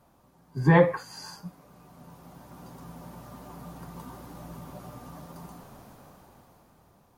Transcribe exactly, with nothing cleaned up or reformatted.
sechs,